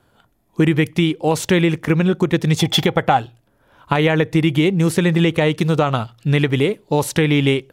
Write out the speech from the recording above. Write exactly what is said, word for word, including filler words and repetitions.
ഒരു വ്യക്തി ഓസ്ട്രേലിയയിൽ ക്രിമിനൽ കുറ്റത്തിന് ശിക്ഷിക്കപ്പെട്ടാൽ അയാളെ തിരികെ ന്യൂസിലൻഡിലേക്ക് അയക്കുന്നതാണ് നിലവിലെ ഓസ്ട്രേലിയയിലെ